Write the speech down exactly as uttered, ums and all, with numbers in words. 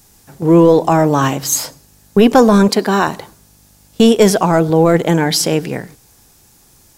rule our lives. We belong to God. He is our Lord and our Savior.